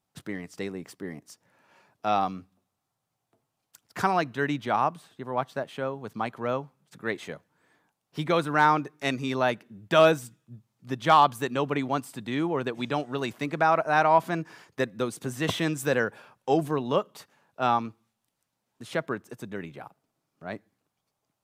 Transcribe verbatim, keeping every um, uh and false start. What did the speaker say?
experience, daily experience. Um, it's kind of like Dirty Jobs. You ever watch that show with Mike Rowe? It's a great show. He goes around and he like does the jobs that nobody wants to do or that we don't really think about that often, that those positions that are overlooked. Um, the shepherd, it's a dirty job, right?